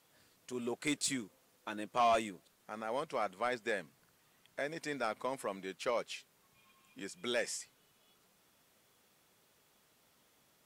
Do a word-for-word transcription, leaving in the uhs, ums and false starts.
to locate you and empower you. And I want to advise them, anything that comes from the church is blessed.